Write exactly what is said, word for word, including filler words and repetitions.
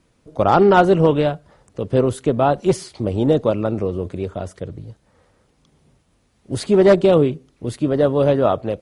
कुरान नाजिल हो गया तो फिर उसके बाद इस महीने को अल्लाह ने रोज़ों के लिए खास कर दिया। उसकी वजह क्या हुई? उसकी वजह वो है जो आपने